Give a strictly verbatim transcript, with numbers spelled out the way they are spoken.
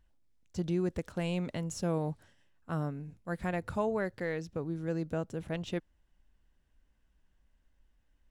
to do with the claim. And so um, we're kind of co-workers, but we've really built a friendship.